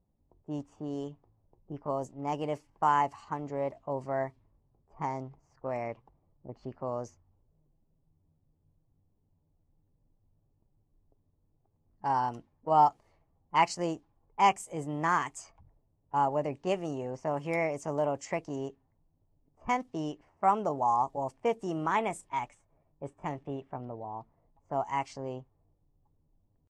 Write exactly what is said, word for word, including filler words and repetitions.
dt equals negative five hundred over ten squared, which equals um, well, actually, x is not uh, what they're giving you. So here it's a little tricky. ten feet from the wall. Well, fifty minus x is ten feet from the wall. So actually,